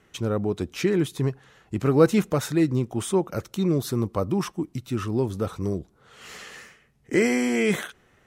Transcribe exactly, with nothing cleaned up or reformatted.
работать челюстями и, проглотив последний кусок, откинулся на подушку и тяжело вздохнул. «Эх,